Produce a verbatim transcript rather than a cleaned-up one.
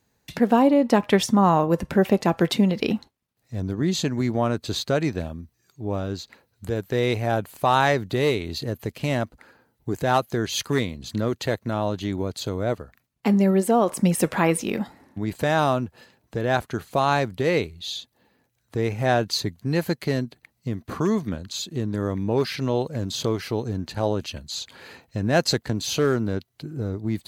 provided Doctor Small with the perfect opportunity. And the reason we wanted to study them was that they had five days at the camp without their screens, no technology whatsoever. And their results may surprise you. We found that after five days, they had significant improvements in their emotional and social intelligence. And that's a concern that uh, we've